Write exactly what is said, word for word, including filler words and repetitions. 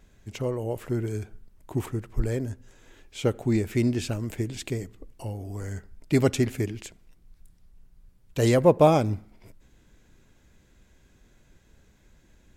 tolv år flyttede, kunne flytte på landet, så kunne jeg finde det samme fællesskab, og øh, det var tilfældet. Da jeg var barn,